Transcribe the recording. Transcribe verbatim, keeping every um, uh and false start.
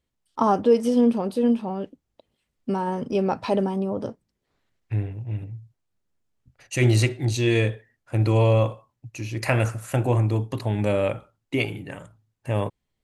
啊，对，寄生虫，寄生虫蛮也蛮拍的蛮牛的。嗯嗯，所以你是你是很多就是看了很看过很多不同的电影这样。